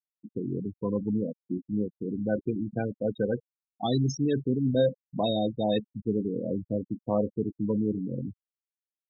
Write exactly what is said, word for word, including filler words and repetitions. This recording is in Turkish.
koyuyorum. Sonra bunu yapıyorum, bunu yapıyorum derken internette açarak aynısını yapıyorum ve bayağı gayet güzel oluyor. Yani internet tarifleri kullanıyorum yani.